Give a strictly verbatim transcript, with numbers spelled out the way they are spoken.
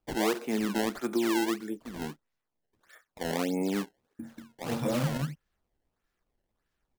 networking ali dentro do LinkedIn. Com... Uhum.